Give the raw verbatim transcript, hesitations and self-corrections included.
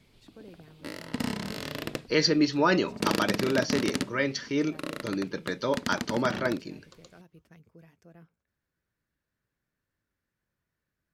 Ese mismo año apareció en la serie Grange Hill, donde interpretó a Thomas Rankin.